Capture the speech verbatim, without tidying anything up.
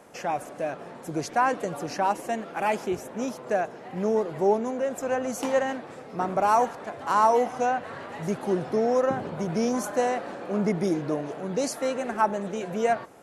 Zu gestalten, zu schaffen, reicht es nicht nur Wohnungen zu realisieren, man braucht auch die Kultur, die Dienste und die Bildung. Und deswegen haben wir